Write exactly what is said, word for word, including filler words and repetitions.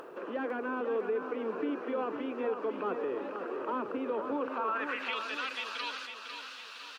Y ha ganado de principio a fin el combate. Ha sido justa la decisión del árbitro.